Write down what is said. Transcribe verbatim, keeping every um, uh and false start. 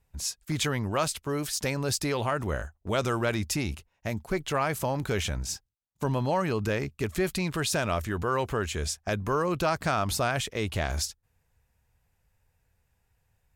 Featuring rust-proof stainless steel hardware, weather-ready teak, and quick-dry foam cushions. For Memorial Day, get fifteen percent off your Burrow purchase at burrow dot com slash A cast.